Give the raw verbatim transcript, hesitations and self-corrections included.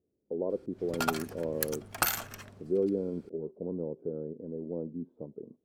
A lot of people I meet are civilians or former military, and they want to do something.